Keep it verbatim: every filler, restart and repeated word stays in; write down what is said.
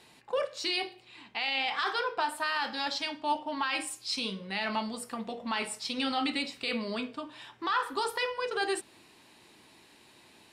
Curti. É, a do ano passado eu achei um pouco mais teen, né? Era uma música um pouco mais teen, eu não me identifiquei muito, mas gostei muito da decisão.